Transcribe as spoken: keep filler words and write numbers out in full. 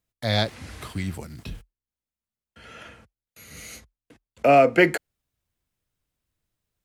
at Cleveland. Uh, big